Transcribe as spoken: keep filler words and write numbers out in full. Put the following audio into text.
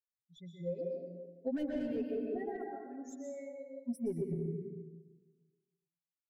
Ο Σεφ λέει, που μέχρι εκεί πέρα αποτελούσε μυστήριο.